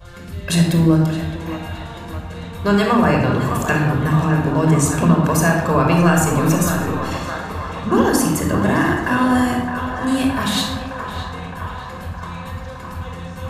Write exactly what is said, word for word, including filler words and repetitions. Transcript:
že túloť. No nemohla jednoducho vtrhnúť na palebu lode s plnou posádkou a vyhlásiť ju za svoju. Bola síce dobrá, ale nie až